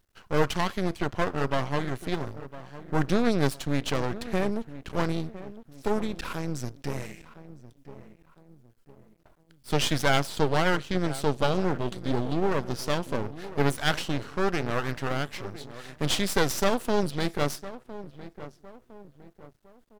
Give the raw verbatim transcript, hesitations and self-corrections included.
or talking with your partner about how you're feeling. We're doing this to each other ten, twenty, thirty times a day. So she's asked, so why are humans so vulnerable to the allure of the cell phone if it's actually hurting our interactions? And she says, cell phones make us